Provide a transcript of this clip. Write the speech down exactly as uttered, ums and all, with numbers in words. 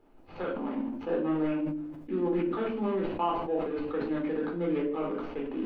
Certainly, certainly. You will be personally responsible for this prisoner to the Committee of Public Safety.